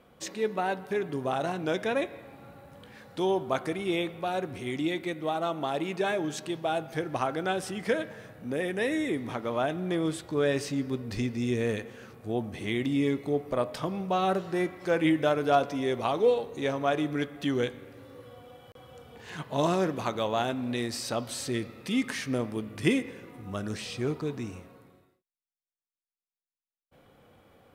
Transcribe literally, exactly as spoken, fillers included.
इसके बाद फिर दोबारा न करें। तो बकरी एक बार भेड़िए के द्वारा मारी जाए, उसके बाद फिर भागना सीखे? नहीं नहीं, भगवान ने उसको ऐसी बुद्धि दी है, वो भेड़िए को प्रथम बार देखकर ही डर जाती है, भागो ये हमारी मृत्यु है। और भगवान ने सबसे तीक्ष्ण बुद्धि मनुष्य को दी।